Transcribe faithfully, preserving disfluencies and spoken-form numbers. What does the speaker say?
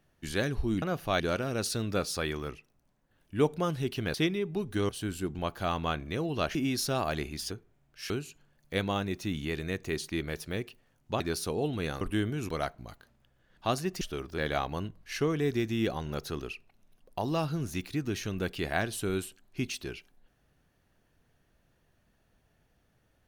güzel huylarına faydaları arasında sayılır. Lokman Hekim'e seni bu görsüzü makama ne ulaştı İsa aleyhisselam? Söz, emaneti yerine teslim etmek, faydası olmayan gördüğümüz bırakmak. Hazreti Selam'ın şöyle dediği anlatılır. Allah'ın zikri dışındaki her söz hiçtir.